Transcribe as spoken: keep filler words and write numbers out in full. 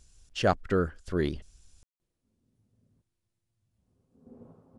Chapter three.